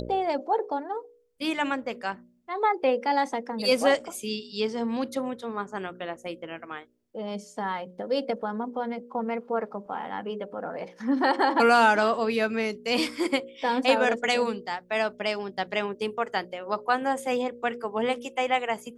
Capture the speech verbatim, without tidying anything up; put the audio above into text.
de puerco, ¿no? Sí, la manteca. La manteca la sacan y del eso, puerco. Sí, y eso es mucho, mucho más sano que el aceite normal. Exacto, viste, podemos poner, comer puerco para la vida por haber. Claro, obviamente. Ey, pero pregunta, pero pregunta, pregunta importante. Vos cuando hacéis el puerco, vos le quitáis la grasita